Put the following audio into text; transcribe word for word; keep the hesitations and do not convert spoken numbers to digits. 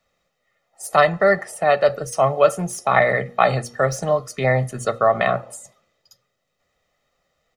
Steinberg said that the song was inspired by his personal experiences of romance.